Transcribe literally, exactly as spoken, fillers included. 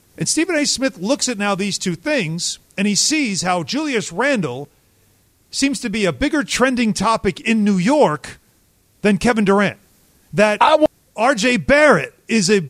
And Stephen A. Smith looks at now these two things, and he sees how Julius Randle seems to be a bigger trending topic in New York than Kevin Durant. That R J Barrett is a